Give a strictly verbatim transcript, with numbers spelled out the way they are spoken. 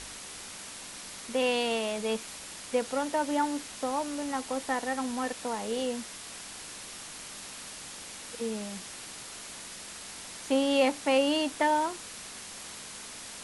De, de, de pronto había un zombie, una cosa rara, un muerto ahí. Sí, sí, es feíto.